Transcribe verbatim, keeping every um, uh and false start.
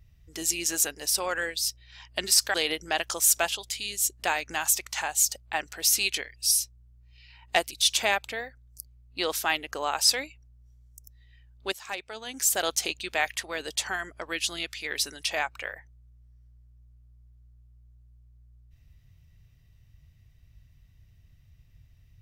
diseases and disorders, and describe related medical specialties, diagnostic tests, and procedures. At each chapter, you'll find a glossary with hyperlinks that'll take you back to where the term originally appears in the chapter.